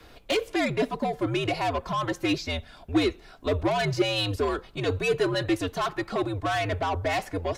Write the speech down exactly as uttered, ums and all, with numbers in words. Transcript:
It's very difficult for me to have a conversation with LeBron James or, you know, be at the Olympics or talk to Kobe Bryant about basketball.